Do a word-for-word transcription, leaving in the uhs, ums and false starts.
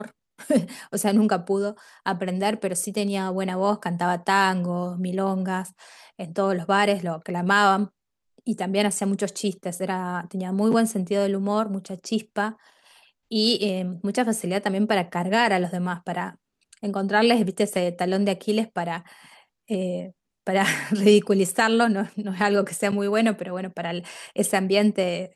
o sea, nunca pudo aprender, pero sí tenía buena voz, cantaba tangos, milongas, en todos los bares lo aclamaban y también hacía muchos chistes, era, tenía muy buen sentido del humor, mucha chispa y eh, mucha facilidad también para cargar a los demás, para encontrarles, viste, ese talón de Aquiles para, eh, para ridiculizarlo, no, no es algo que sea muy bueno, pero bueno, para el- ese ambiente